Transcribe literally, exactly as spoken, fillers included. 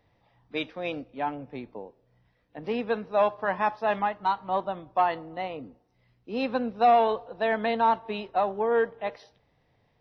between young people. And even though perhaps I might not know them by name, even though there may not be a word ex-